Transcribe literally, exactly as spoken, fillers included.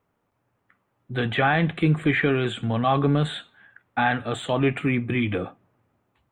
The giant kingfisher is monogamous and a solitary breeder.